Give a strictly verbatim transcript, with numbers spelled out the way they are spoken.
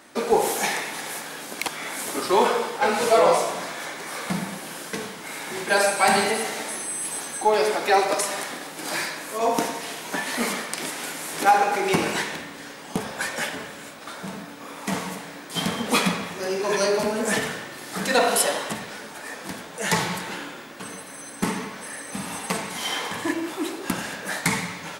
Prašau. Ant nugaros. Į preso padėtį. Kojos pakeltos. O. Vedam kaimynai. Laikom, laikom, laikom. Kitą pusę.